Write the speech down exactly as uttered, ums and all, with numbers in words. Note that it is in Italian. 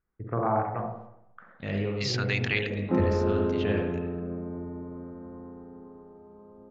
di provarlo. Eh, io ho visto dei trailer interessanti, cioè